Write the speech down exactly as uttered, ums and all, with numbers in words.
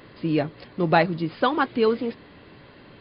no bairro de São Mateus, em